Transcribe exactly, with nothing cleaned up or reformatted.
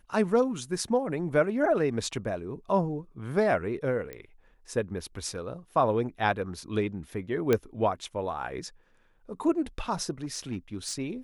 "I rose this morning very early, Mister Bellew, oh, very early," said Miss Priscilla, following Adam's laden figure with watchful eyes. "Couldn't possibly sleep, you see.